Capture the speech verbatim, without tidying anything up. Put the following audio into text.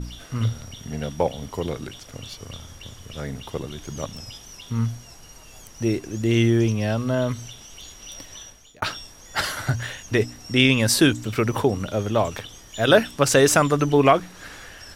Mm. Mina barn kollar lite på så jag in och kollar lite ibland. Mm. Det, det är ju ingen ja, det, det är ju ingen superproduktion överlag. Eller? Vad säger sändande bolag?